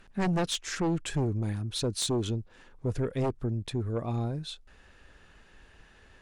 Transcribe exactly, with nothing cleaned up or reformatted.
"And that's true, too, ma'am," said Susan, with her apron to her eyes.